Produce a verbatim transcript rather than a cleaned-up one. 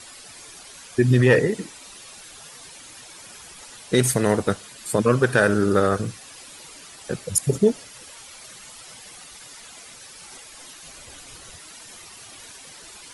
تبني بيها ايه؟ ايه الفنار ده؟ الفنار بتاع ال- السخن؟